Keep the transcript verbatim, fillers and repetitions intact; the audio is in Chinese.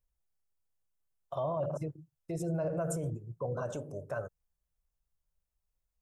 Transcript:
哦，就就是那那些员工他就不干了。